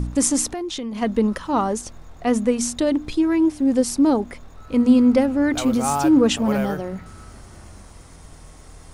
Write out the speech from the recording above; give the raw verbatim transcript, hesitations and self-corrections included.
The suspension had been caused as they stood peering through the smoke in the endeavor to distinguish one another.